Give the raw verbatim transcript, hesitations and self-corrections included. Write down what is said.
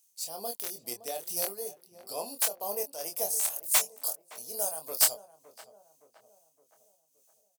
कक्षामा केही विद्यार्थीहरूले गम चपाउने तरिका साच्चै कति नराम्रो छ।